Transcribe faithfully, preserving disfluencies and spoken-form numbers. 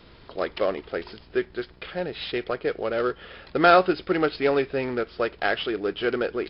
like bony places. They're just kind of shaped like it, whatever. The mouth is pretty much the only thing that's like actually legitimately